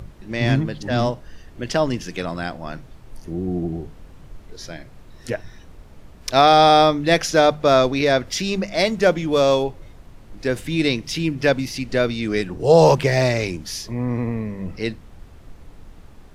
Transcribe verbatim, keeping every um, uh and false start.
Man, mm-hmm. Mattel, mm-hmm. Mattel needs to get on that one. Ooh, just saying. Yeah. Um. Next up, uh, we have Team N W O defeating Team W C W in War Games. Mm. It